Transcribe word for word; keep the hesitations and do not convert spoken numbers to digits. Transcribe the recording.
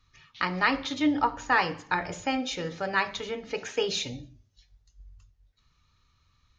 and nitrogen oxides are essential for nitrogen fixation.